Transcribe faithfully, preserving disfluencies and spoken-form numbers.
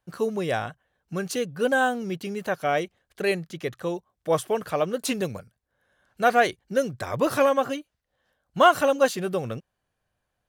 आंखौ मैया मोनसे गोनां मिटिंनि थाखाय ट्रेन टिकेटखौ पस्टप'न खालामनो थिनदोंमोन, नाथाय नों दाबो खालामाखै। मा खालामगासिनो दं नों?